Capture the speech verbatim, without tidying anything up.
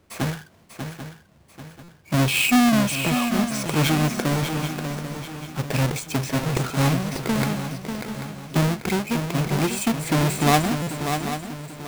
Мужчина поход с кружевной кожей, от радости задыхается, и неприветно лисица на слова.